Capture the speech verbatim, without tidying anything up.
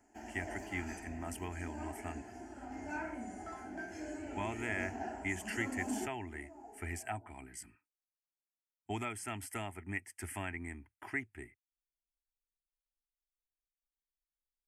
Psychiatric unit in Muswell Hill, North London. While there, he is treated solely for his alcoholism. Although some staff admit to finding him creepy,